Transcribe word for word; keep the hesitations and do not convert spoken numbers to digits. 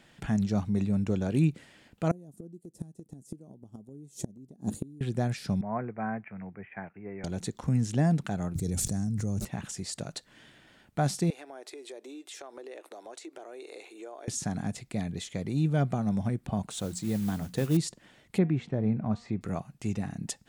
پنجاه میلیون دلاری برای افرادی که تحت تاثیر آب و هوای شدید اخیر در شمال و جنوب شرقی ایالت کوینزلند قرار گرفتند را تخصیص داد. بسته حمایتی جدید شامل اقداماتی برای احیاء صنعت گردشگری و برنامه‌های پاکسازی مناطقی است که بیشترین آسیب را دیدند.